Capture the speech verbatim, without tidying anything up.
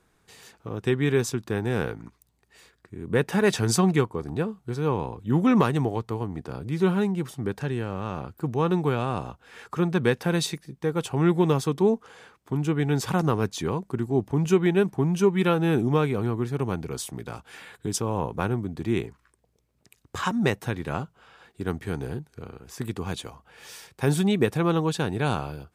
어, 데뷔를 했을 때는 그 메탈의 전성기였거든요. 그래서 욕을 많이 먹었다고 합니다. 니들 하는 게 무슨 메탈이야. 그 뭐 하는 거야. 그런데 메탈의 시대가 저물고 나서도 본조비는 살아남았지요. 그리고 본조비는 본조비라는 음악 영역을 새로 만들었습니다. 그래서 많은 분들이 팝 메탈이라 이런 표현을 어, 쓰기도 하죠. 단순히 메탈만 한 것이 아니라